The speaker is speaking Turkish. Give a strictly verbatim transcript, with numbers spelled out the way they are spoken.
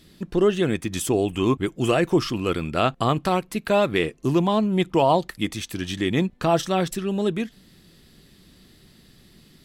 Proje yöneticisi olduğu ve uzay koşullarında Antarktika ve ılıman mikroalg yetiştiriciliğinin karşılaştırılmalı bir